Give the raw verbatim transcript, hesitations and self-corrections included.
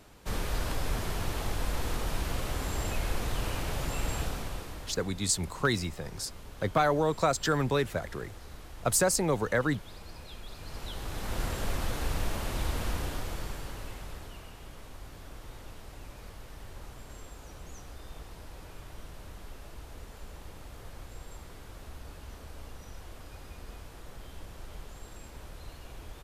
that we do some crazy things, like buy a world-class German blade factory. Obsessing over every